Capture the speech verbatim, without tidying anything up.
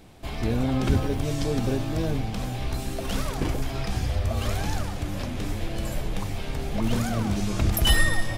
Jangan bisa breaknya boy, breaknya.